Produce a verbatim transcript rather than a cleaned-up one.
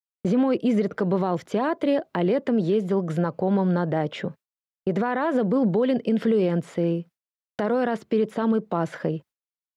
Зимой изредка бывал в театре, а летом ездил к знакомым на дачу. И два раза был болен инфлюенцией. Второй раз перед самой Пасхой.